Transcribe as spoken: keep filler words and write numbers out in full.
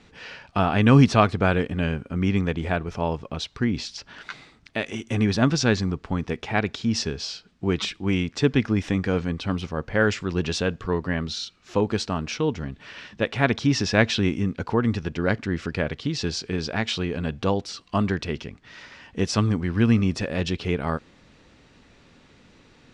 Uh, I know he talked about it in a, a meeting that he had with all of us priests, and he was emphasizing the point that catechesis, which we typically think of in terms of our parish religious ed programs focused on children, that catechesis actually, in, according to the directory for catechesis, is actually an adult undertaking. It's something that we really need to educate our